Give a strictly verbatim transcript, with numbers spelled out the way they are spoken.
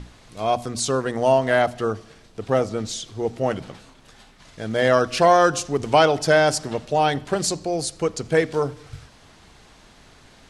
often serving long after the presidents who appointed them. And they are charged with the vital task of applying principles put to paper